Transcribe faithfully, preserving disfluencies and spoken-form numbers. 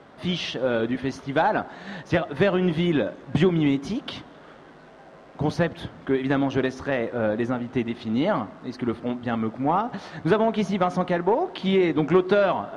fiche euh, du festival, c'est-à-dire vers une ville biomimétique, concept que évidemment je laisserai euh, les invités définir, est-ce qu'ils le feront bien mieux que moi. Nous avons donc ici Vincent Calbeau, qui est donc l'auteur